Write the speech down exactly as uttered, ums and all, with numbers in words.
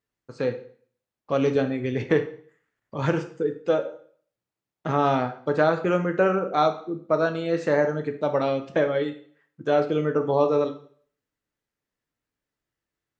ऐसे कॉलेज जाने के लिए और तो इतना हाँ, पचास किलोमीटर आपको पता नहीं है शहर में कितना बड़ा होता है भाई, पचास किलोमीटर बहुत ज़्यादा